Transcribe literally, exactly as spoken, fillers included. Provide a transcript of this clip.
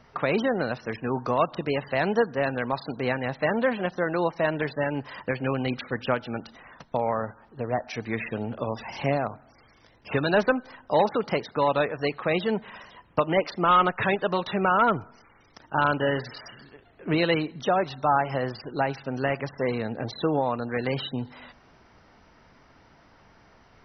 equation, and if there's no God to be offended, then there mustn't be any offenders, and if there are no offenders, then there's no need for judgment or the retribution of hell. Humanism also takes God out of the equation, but makes man accountable to man, and is really judged by his life and legacy and, and so on in relation